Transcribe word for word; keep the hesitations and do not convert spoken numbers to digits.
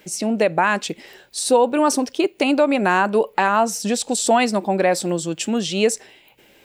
Esse um debate sobre um assunto que tem dominado as discussões no Congresso nos últimos dias,